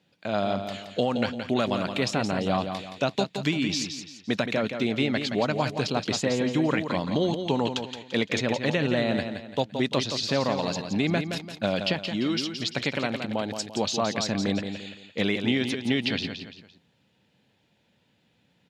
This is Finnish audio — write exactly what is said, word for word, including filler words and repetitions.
on tulevana kesänä, ja tämä top viisi, mitä käyttiin viimeksi vuodenvaihteessa läpi, se ei ole juurikaan muuttunut, eli siellä on edelleen top viitosessa seuraavanlaiset nimet, Jack Hughes, mistä Kekäläinenkin mainitsi tuossa aikaisemmin, eli New, New Jersey